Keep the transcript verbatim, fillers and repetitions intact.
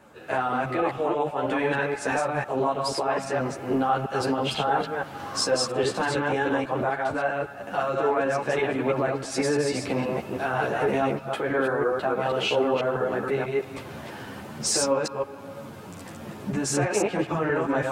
Um, I'm going to hold off on doing that because I have a lot of slides and not as much time. So if there's time at the end, I come back to that. Uh, otherwise, if any of you would like to see this, you can uh, hit me on Twitter or tap me on the shoulder, whatever it might be. So the second component of my